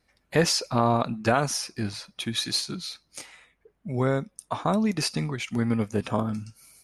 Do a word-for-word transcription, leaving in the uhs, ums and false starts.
S. R. Das's two sisters were highly distinguished women of their time.